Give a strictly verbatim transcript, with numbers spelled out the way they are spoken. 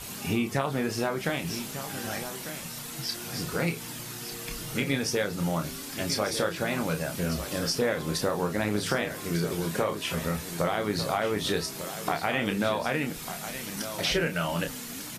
He tells me this is how he trains. He tells me this is how he trains. This is great. Meet me in the stairs in the morning. And so I start training with him yeah. in the stairs. We start working. He was a trainer. He was a, a coach. Okay. But I was, I was just, I, I didn't even know. I didn't. Even, I should have known it.